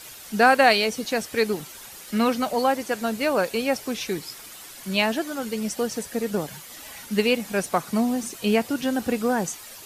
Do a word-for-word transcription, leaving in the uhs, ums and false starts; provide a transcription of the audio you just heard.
Да-да, я сейчас приду. Нужно уладить одно дело, и я спущусь. Неожиданно донеслось из коридора. Дверь распахнулась, и я тут же напряглась.